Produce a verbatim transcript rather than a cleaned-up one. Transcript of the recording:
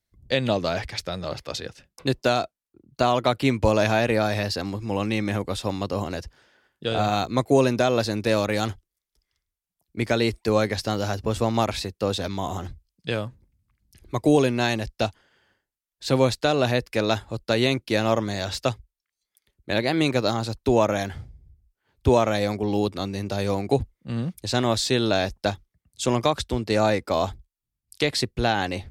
ennaltaehkäistään tällaiset asiat. Nyt tää, tää alkaa kimpoilla ihan eri aiheeseen, mutta mulla on niin mehukas homma tohon, että joo, ää, mä kuulin tällaisen teorian, mikä liittyy oikeastaan tähän, että vois vaan marssia toiseen maahan. Joo. Mä kuulin näin, että se voisi tällä hetkellä ottaa jenkkien armeijasta melkein minkä tahansa tuoreen, tuoreen jonkun luutnantin tai jonkun, mm. ja sanoa sille, että sulla on kaksi tuntia aikaa, keksi plääni,